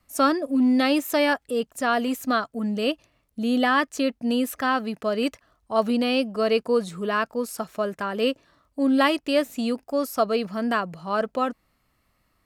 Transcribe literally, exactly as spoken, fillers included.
सन् उन्नाइस सय एकचालिसमा उनले लीला चिटनिसका विपरीत अभिनय गरेको झुलाको सफलताले उनलाई त्यस युगको सबैभन्दा भरपर्दो